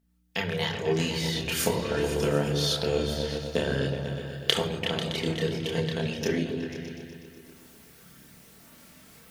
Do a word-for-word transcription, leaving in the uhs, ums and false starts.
I mean, at least for the rest of the twenty twenty-two to twenty twenty-three.